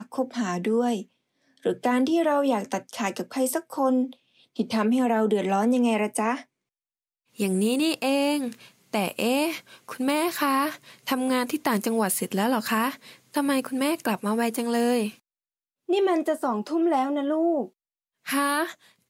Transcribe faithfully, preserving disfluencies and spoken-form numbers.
คบหาด้วยหรือการที่เราอยากตัดขาดกับใครสักคนที่ทำให้เราเดือดร้อนยังไงละจ๊ะอย่างนี้นี่เองแต่เอ๊ะคุณแม่คะทำงานที่ต่างจังหวัดเสร็จแล้วหรอคะทำไมคุณแม่กลับมาไวจังเลยนี่มันจะสองทุ่มแล้วนะลูกฮะ